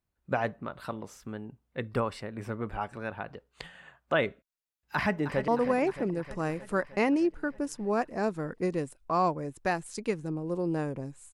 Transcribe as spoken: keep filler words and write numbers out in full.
بعد ما نخلص من الدوشة اللي يسببها عقل غير هادئ. طيب أحد إنتاج all away from their play for any purpose whatever, it is always best to give them a little notice.